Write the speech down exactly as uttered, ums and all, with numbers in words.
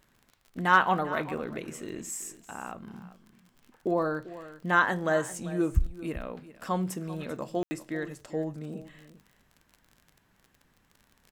not on a regular basis, um, or not unless you have, you know, come to me or the Holy Spirit has told me